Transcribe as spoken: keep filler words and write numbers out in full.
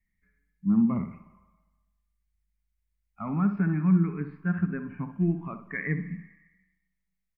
من بره، أو مثلا يقول له استخدم حقوقك كابن،